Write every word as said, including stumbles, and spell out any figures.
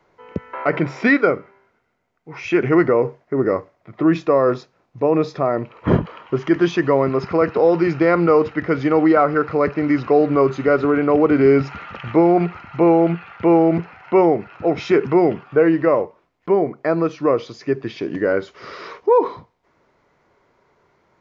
I can see them. Oh, shit. Here we go. Here we go. The three stars. Bonus time. Let's get this shit going. Let's collect all these damn notes because, you know, we out here collecting these gold notes. You guys already know what it is. Boom, boom, boom, boom. Oh, shit. Boom. There you go. Boom. Endless rush. Let's get this shit, you guys. Whew.